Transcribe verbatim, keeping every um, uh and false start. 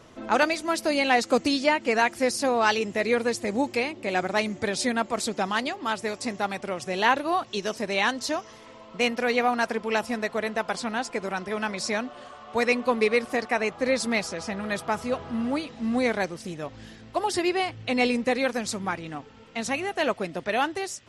Ahora mismo estoy en la escotilla que da acceso al interior de este buque, que la verdad impresiona por su tamaño, más de ochenta metros de largo y doce de ancho. Dentro lleva una tripulación de cuarenta personas que durante una misión pueden convivir cerca de tres meses en un espacio muy, muy reducido. ¿Cómo se vive en el interior de un submarino? Enseguida te lo cuento, pero antes